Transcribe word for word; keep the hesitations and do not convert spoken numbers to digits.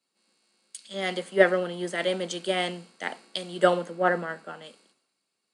And if you ever want to use that image again that and you don't want the watermark on it,